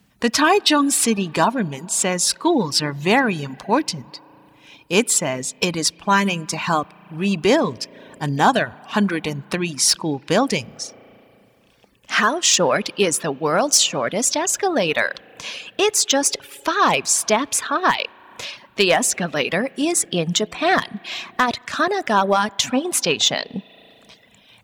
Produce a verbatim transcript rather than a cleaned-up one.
The Taichung city government says schools are very important. It says it is planning to help rebuild another one hundred three school buildings. How short is the world's shortest escalator? It's just five steps high. The escalator is in Japan, at Kanagawa train station.